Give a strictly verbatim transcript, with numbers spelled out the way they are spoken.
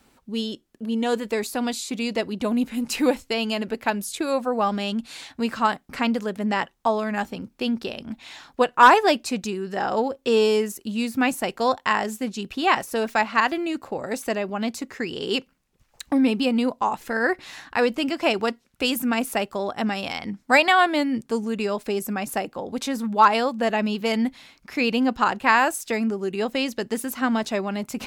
We we know that there's so much to do that we don't even do a thing and it becomes too overwhelming. We can't kind of live in that all or nothing thinking. What I like to do, though, is use my cycle as the G P S. So if I had a new course that I wanted to create, or maybe a new offer, I would think, okay, what phase of my cycle am I in? Right now I'm in the luteal phase of my cycle, which is wild that I'm even creating a podcast during the luteal phase, but this is how much I wanted to